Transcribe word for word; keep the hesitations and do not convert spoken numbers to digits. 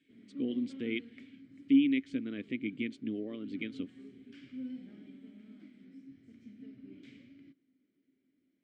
It's Golden State, Phoenix, and then I think against New Orleans again. So